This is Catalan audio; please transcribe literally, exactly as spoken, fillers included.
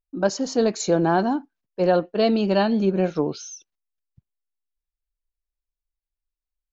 va ser seleccionada per al Premi Gran Llibre Rus.